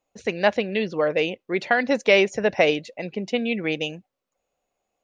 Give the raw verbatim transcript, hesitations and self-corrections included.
noticing nothing newsworthy, returned his gaze to the page and continued reading.